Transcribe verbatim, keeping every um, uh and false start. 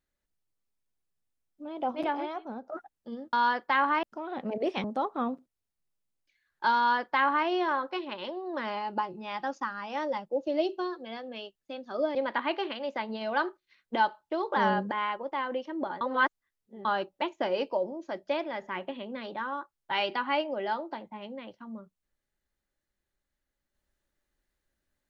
Máy đo Máy huyết đo huyết áp hả? Có ừm. Ờ, tao thấy Có hãng mày biết hãng tốt hông? Ờ, tao thấy, ơ, cái hãng mà bà nhà tao xài á là của Philips á, mày lên mày xem thử đi, nhưng mà tao thấy cái hãng này xài nhiều lắm. Đợt trước là Ừ. bà của tao đi khám bệnh ông á, rồi bác sĩ cũng suggest là xài cái hãng này đó, tại tao thấy người lớn toàn xài hãng này không à.